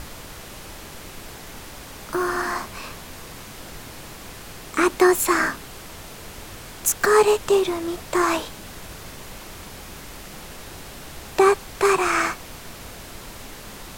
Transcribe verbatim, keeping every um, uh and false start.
ああ、アトさん疲れてるみたい。だったら